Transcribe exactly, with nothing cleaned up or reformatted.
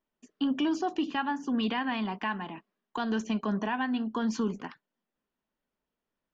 Incluso fijaban su mirada en la cámara, cuando se encontraban en consulta.